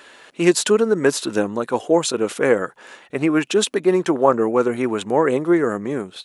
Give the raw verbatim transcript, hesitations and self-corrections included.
He had stood in the midst of them like a horse at a fair, and he was just beginning to wonder whether he was more angry or amused.